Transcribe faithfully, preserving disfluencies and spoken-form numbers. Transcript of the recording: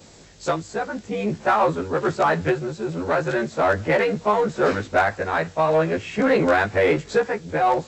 Some seventeen thousand Riverside businesses and residents are getting phone service back tonight following a shooting rampage. Pacific Bell